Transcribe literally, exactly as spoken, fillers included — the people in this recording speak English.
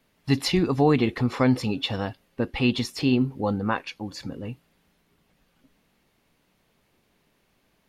The two avoided confronting each other, but Page's team won the match ultimately.